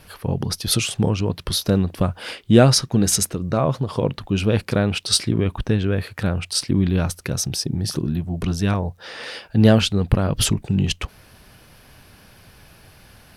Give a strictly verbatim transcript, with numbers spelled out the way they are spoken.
какво области. Всъщност моят живот е посветен на това. И аз, ако не състрадавах на хората, ако живеех крайно щастливо и ако те живееха крайно щастливо или аз така съм си мислил или въобразявал, нямаше да направя абсолютно нищо.